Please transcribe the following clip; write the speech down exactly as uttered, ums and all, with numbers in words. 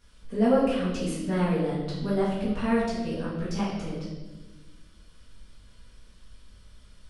The lower counties of Maryland were left comparatively unprotected.